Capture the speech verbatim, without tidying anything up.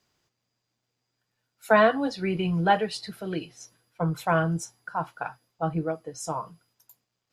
Fran was reading "Letters to Felice" from Franz Kafka while he wrote this song.